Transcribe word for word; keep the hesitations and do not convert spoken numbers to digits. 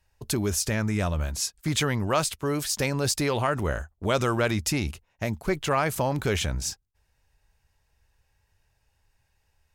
to withstand the elements, featuring rust-proof stainless steel hardware, weather-ready teak, and quick-dry foam cushions.